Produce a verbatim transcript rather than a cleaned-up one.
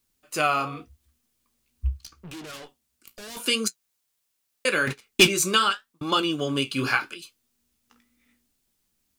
um, you know, all things considered, it is not money will make you happy.